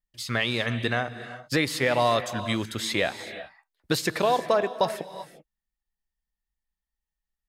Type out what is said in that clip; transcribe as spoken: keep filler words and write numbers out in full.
الاجتماعية عندنا زي السيارات والبيوت والسياحة. بس تكرار طاري الطفل